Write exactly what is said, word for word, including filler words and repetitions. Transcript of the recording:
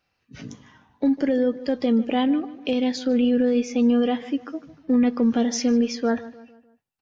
Un producto temprano era su libro de diseño gráfico, "Una comparación visual".